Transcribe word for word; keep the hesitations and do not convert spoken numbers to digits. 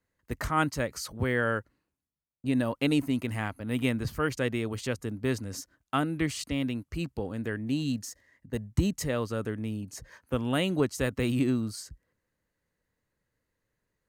the context where, you know, anything can happen. And again, this first idea was just in business, understanding people and their needs, the details of their needs, the language that they use.